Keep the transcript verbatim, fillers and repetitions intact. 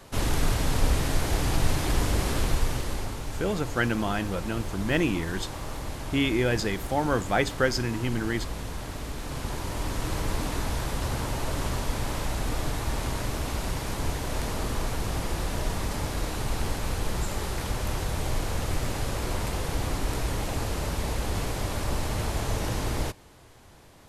Phil is a friend of mine who I've known for many years. He is a former vice president of human resources.